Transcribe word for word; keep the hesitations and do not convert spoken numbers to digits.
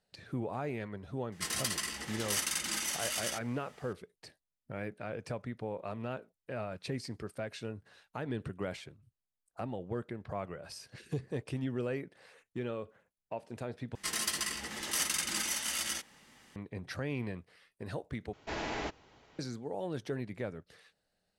who I am and who I'm becoming. You know, I, I, I'm not perfect, right? I tell people I'm not uh, chasing perfection. I'm in progression. I'm a work in progress. Can you relate? You know, oftentimes people and, and train and, and help people. This is, we're all on this journey together.